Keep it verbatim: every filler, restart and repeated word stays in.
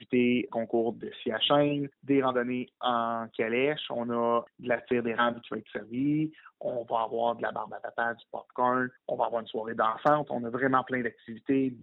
activités, concours de scie à chaîne, des randonnées en calèche, on a de la tire d'érable qui va être servie, on va avoir de la barbe à papa, du popcorn, on va avoir une soirée dansante, on a vraiment plein d'activités.